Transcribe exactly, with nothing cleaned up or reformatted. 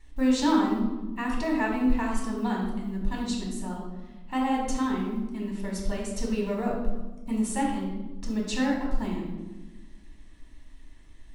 For Jean, after having passed a month in the punishment cell, had had time, in the first place, to weave a rope, in the second, to mature a plan.